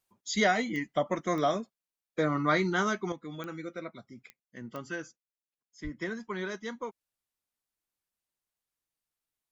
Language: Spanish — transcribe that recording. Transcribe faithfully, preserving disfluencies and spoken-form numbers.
Sí hay, y está por todos lados, pero no hay nada como que un buen amigo te la platique. Entonces, si tienes disponibilidad de tiempo,